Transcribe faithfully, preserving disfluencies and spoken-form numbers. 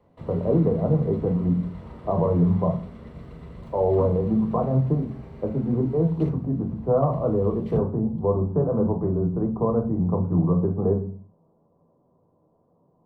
Så alle lærerne eksempelvis arbejder hjemmefra. Og øh, vi kunne bare gerne se, altså vi vil elske, at du giver det tørre at lave et selfie, hvor du selv er med på billedet, så det ikke kun er din computer. Det er sådan lidt